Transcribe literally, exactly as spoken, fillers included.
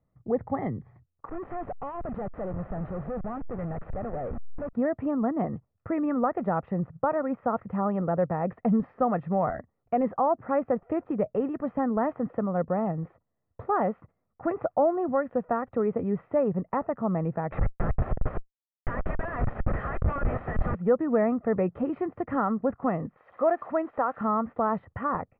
with Quince. Quince has all the jet-setting essentials you'll want for your next getaway, like European linen, premium luggage options, buttery soft Italian leather bags, and so much more. And is all priced at fifty to eighty percent less than similar brands. Plus, Quince only works with factories that use safe and ethical manufacturing. Pack your bags with high-quality essentials you'll be wearing for vacations to come with Quince. Go to quince dot com slash pack